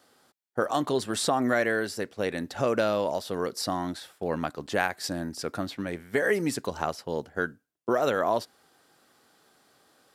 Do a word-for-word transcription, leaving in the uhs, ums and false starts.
her uncles were songwriters. They played in Toto, also wrote songs for Michael Jackson. So comes from a very musical household. Her brother also